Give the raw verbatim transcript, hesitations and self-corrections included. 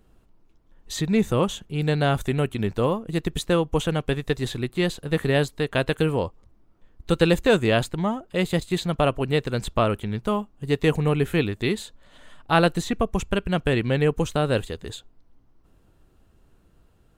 Συνήθως είναι ένα φθηνό κινητό, γιατί πιστεύω πως ένα παιδί τέτοιας ηλικίας δεν χρειάζεται κάτι ακριβό. Το τελευταίο διάστημα έχει αρχίσει να παραπονιέται να της πάρω κινητό, γιατί έχουν όλοι οι φίλοι της, αλλά της είπα πως πρέπει να περιμένει όπως τα αδέρφια της.